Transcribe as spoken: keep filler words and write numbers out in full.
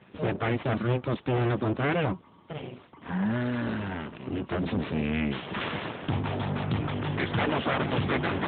¿Te parece rico todo lo contrario? Ah, entonces sí. Estamos hartos de cantar.